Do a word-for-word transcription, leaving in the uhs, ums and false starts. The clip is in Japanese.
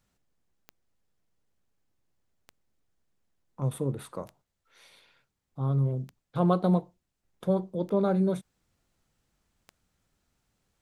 あ、そうですか。あの、たまたまとお隣の